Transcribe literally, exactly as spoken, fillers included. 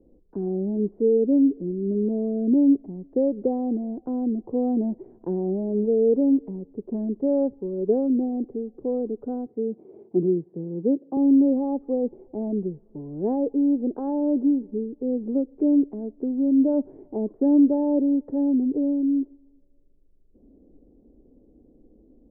I am sitting in the morning at the diner on the corner. I am waiting at the counter for the man to pour the coffee, and he fills it only halfway, and before I even argue, he is looking out the window at somebody coming in.